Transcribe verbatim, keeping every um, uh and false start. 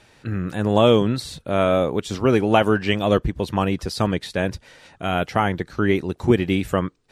and loans, uh, which is really leveraging other people's money to some extent, uh, trying to create liquidity from